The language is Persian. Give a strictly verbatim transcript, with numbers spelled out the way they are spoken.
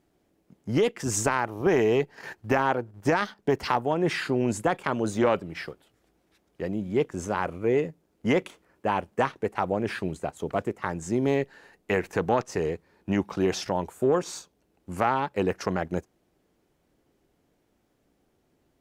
یک ذره در ده به توان شانزده کم و زیاد میشد. یعنی یک ذره یک در ده به توان شانزده. صحبت تنظیم ارتباط نیوکلیر استرانگ فورس و الکترومگنتیک